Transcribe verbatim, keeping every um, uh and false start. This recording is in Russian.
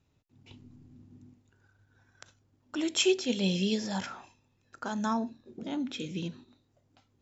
включи телевизор канал эм ти ви